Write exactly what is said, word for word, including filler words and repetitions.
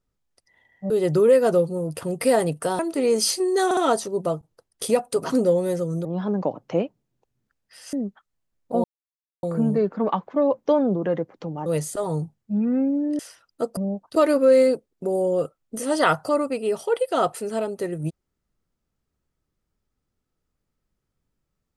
또 이제 노래가 너무 경쾌하니까 사람들이 신나가지고 막 기합도 막 넣으면서 운동, 많이 하는 것 같아. 음, 어, 어, 어, 근데 그럼 앞으로 어떤 노래를 보통 많이, 했어. 음, 어, 아쿠아로빅, 뭐, 근데 사실 아쿠아로빅이 허리가 아픈 사람들을